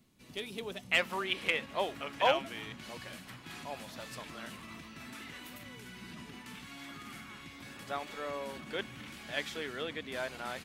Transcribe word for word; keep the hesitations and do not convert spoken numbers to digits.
Getting hit with every hit. Oh, of down B. Oh. Okay. Almost had something there. Down throw. Good. Actually, really good D I deny.